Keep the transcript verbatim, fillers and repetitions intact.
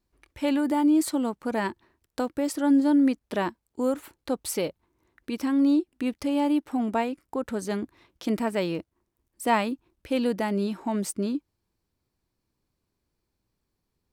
फेलुदानि सल'फोरा तपेश रन्जन मित्रा उर्फ तप्से, बिथांनि बिबथैयारि फंबाय गथ'जों खिन्थाजायो, जाय फेलुदानि ह'म्सनि